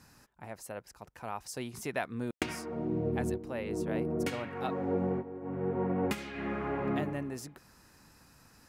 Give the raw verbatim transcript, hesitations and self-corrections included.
I have setups called cutoff. So you can see that moves as it plays, right? It's going up. And then this